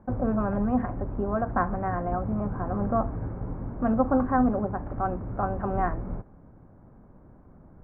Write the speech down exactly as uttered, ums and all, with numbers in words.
เออมันไม่หายสักทีว่ารักษามานานแล้วใช่ไหมคะแล้วมันก็มันก็ค่อนข้างเป็นอุปสรรคตอนตอนทำงาน